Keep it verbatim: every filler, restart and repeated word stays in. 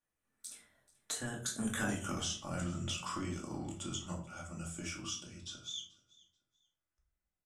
Turks and Caicos Islands Creole does not have an official status.